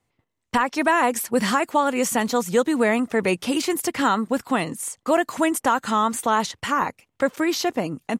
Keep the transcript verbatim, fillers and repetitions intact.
Pack your bags with high-quality essentials you'll be wearing for vacations to come with Quince. Go to quince.com slash pack for free shipping and